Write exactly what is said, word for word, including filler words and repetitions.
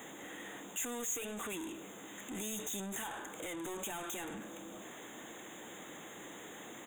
Chu Seng-hui, Lee Kin-tat, and Low Tiao Kiang.